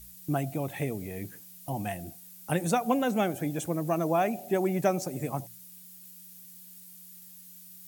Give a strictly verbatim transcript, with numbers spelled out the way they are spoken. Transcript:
May God heal you. Amen. And it was that one of those moments where you just want to run away. You know, when you've done something, you think, oh,